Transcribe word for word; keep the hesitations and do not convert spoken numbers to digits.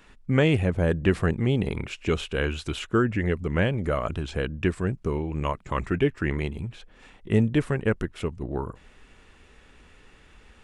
may have had different meanings, just as the scourging of the man-god has had different, though not contradictory, meanings in different epochs of the world.